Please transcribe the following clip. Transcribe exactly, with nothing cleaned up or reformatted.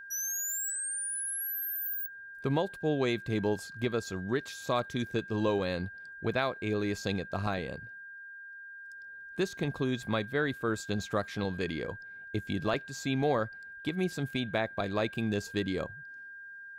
The multiple wavetables give us a rich sawtooth at the low end without aliasing at the high end. This concludes my very first instructional video. If you'd like to see more, give me some feedback by liking this video.